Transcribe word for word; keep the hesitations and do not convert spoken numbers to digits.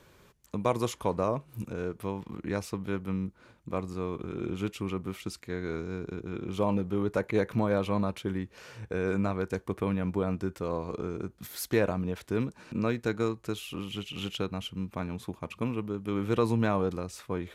No bardzo szkoda, bo ja sobie bym bardzo życzył, żeby wszystkie żony były takie jak moja żona, czyli nawet jak popełniam błędy, to wspiera mnie w tym. No i tego też życzę naszym paniom słuchaczkom, żeby były wyrozumiałe dla swoich